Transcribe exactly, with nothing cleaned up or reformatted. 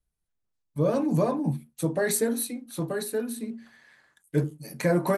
Vamos, vamos. Sou parceiro, sim. Sou parceiro, sim. Eu quero